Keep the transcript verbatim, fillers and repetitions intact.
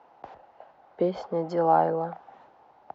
песня дилайла